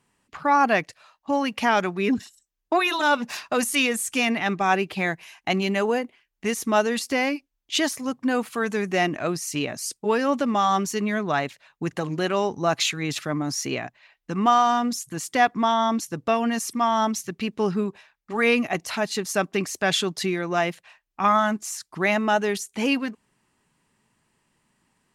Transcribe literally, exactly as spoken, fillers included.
product. Holy cow, do we, we love Osea's skin and body care. And you know what? This Mother's Day, just look no further than Osea. Spoil the moms in your life with the little luxuries from Osea. The moms, the stepmoms, the bonus moms, the people who bring a touch of something special to your life, aunts, grandmothers, they would